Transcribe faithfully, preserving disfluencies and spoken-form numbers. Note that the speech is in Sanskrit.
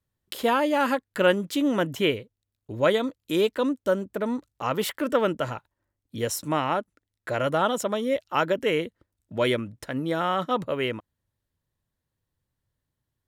ख्यायाः क्रञ्चिङ्ग् मध्ये वयम् एकं तन्त्रम् आविष्कृतवन्तः यस्मात् करदानसमये आगते वयं धन्याः भवेम।